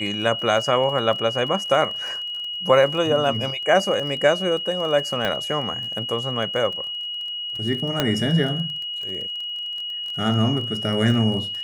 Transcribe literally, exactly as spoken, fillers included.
Y la plaza, ojo, la plaza ahí va a estar. Por ejemplo, yo en, la- en mi caso, en mi caso yo tengo la exoneración, man. Entonces no hay pedo, pues. Pues sí, como una licencia, ¿no? Sí. Ah, no, hombre, pues está bueno vos.